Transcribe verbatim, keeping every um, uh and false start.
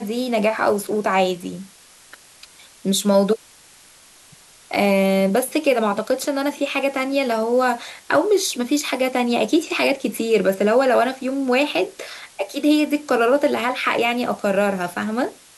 دي نجاح او سقوط عادي، مش موضوع. آه بس كده، ما اعتقدش ان انا في حاجة تانية اللي هو، او مش مفيش حاجة تانية، اكيد في حاجات كتير، بس اللي هو لو انا في يوم واحد اكيد هي دي القرارات اللي هلحق يعني اقررها، فاهمة؟